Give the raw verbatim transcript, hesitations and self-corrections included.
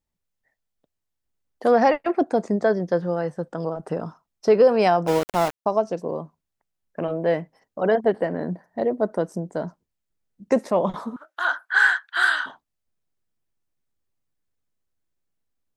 저는 해리포터 진짜 진짜 좋아했었던 것 같아요. 지금이야 뭐 다 커 가지고 그런데 어렸을 때는 해리포터 진짜 그쵸.